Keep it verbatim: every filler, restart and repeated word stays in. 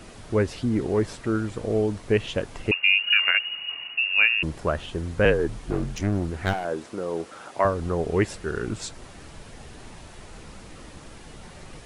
Was he Oyster's old fish that tasted flesh in bed? No, June has no, are no oysters.